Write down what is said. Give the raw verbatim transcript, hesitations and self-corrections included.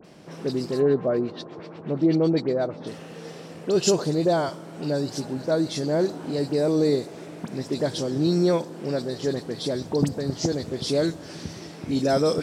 del interior del país. No tienen dónde quedarse. Todo eso genera una dificultad adicional y hay que darle, en este caso al niño, una atención especial, contención especial, y la, do